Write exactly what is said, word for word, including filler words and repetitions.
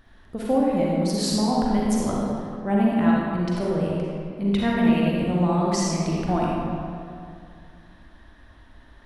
Before him was a small peninsula running out into the lake and terminating in a long sandy point.